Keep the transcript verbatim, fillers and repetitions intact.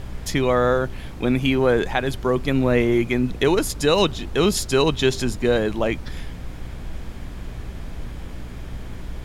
tour when he was had his broken leg, and it was still it was still just as good. Like